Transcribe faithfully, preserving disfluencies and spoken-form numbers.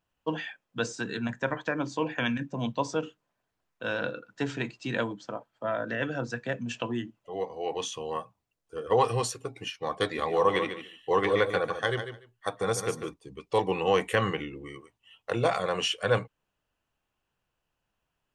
صلح، بس انك تروح تعمل صلح من ان انت منتصر، آه، تفرق كتير قوي بصراحه. فلعبها بذكاء مش طبيعي. هو هو بص هو هو هو الستات مش معتدي. هو راجل هو راجل قال لك انا بحارب. حتى ناس كانت بت- بتطالبه ان هو يكمل و- و- قال لا، انا مش انا